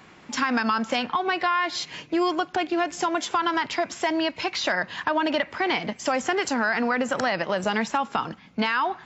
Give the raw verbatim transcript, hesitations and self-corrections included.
time my mom saying, oh my gosh, you looked like you had so much fun on that trip, send me a picture. I want to get it printed. So I send it to her, and where does it live? It lives on her cell phone. Now,